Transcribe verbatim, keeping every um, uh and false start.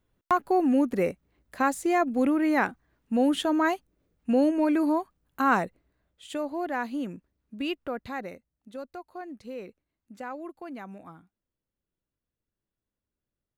ᱱᱚᱣᱟ ᱠᱚ ᱢᱩᱫᱽᱨᱮ ᱠᱷᱟᱥᱤᱭᱟ ᱵᱩᱨᱩ ᱨᱮᱭᱟᱜ ᱢᱳᱣᱥᱚᱢᱟᱭ, ᱢᱳᱣᱢᱚᱞᱩᱦ ᱟᱨ ᱥᱳᱦᱚᱨᱟᱨᱤᱢ ᱵᱤᱨ ᱴᱚᱴᱷᱟ ᱨᱮ ᱡᱚᱛᱚ ᱠᱷᱚᱱ ᱰᱷᱮᱨ ᱡᱟᱹᱣᱩᱲ ᱠᱚ ᱧᱟᱢᱚᱜᱼᱟ ᱾